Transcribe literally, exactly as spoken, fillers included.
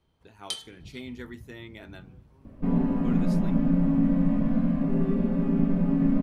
how it's going to change everything, and then go to this link.